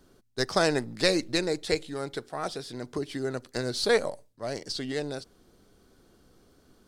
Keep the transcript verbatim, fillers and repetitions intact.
They climb the gate, then they take you into processing and put you in a in a cell, right? So you're in this.